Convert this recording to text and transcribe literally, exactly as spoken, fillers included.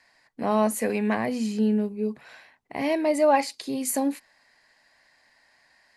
Nossa, eu imagino, viu. É, mas eu acho que são